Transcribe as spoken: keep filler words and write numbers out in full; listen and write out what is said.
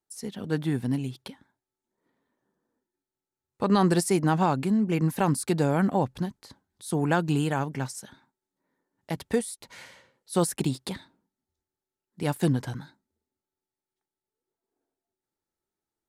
sier og det duvende liket. På den andre siden av hagen blir den franske døren åpnet, sola glir av glasset. Et pust, så skriket. De har funnet henne.